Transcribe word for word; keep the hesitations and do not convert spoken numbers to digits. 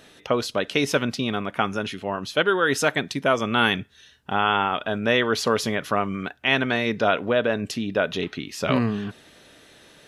post by K seventeen on the Kanzenshuu forums, February second, two thousand nine. Uh, and they were sourcing it from anime dot webnt dot j p. So mm.